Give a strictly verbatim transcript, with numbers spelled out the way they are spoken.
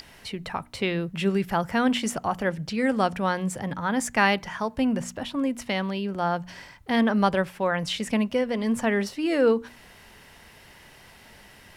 to talk to Julie Falcone. She's the author of Dear Loved Ones, An Honest Guide to Helping the Special Needs Family You Love, and a mother of four. And she's going to give an insider's view